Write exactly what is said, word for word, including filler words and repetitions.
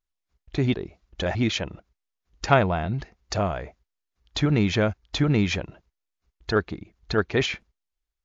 Tahiti, Tahitian. Thailand, Thai. Tunisia, Tunisian. Turkey, Turkish.